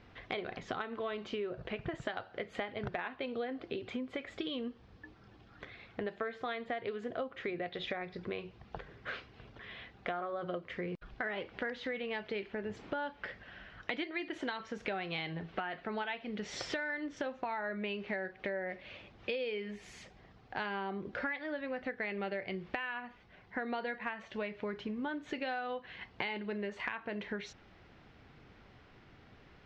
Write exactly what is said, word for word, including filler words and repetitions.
Anyway, so I'm going to pick this up. It's set in Bath, England, eighteen sixteen. And the first line said it was an oak tree that distracted me. Gotta love oak trees. Alright, first reading update for this book. I didn't read the synopsis going in, but from what I can discern so far, our main character is um, currently living with her grandmother in Bath. Her mother passed away fourteen months ago, and when this happened, her